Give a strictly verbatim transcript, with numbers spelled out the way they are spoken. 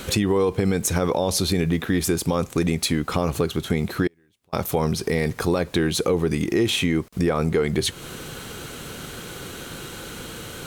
T-Royal payments have also seen a decrease this month, leading to conflicts between creators, platforms, and collectors over the issue. The ongoing disagreement